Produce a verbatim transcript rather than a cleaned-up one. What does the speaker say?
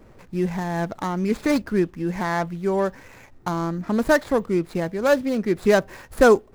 you have um, your straight group, you have your um, homosexual groups, you have your lesbian groups, you have, so